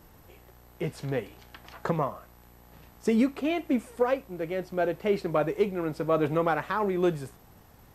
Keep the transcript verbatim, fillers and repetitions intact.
It's me. Come on. See, you can't be frightened against meditation by the ignorance of others, no matter how religious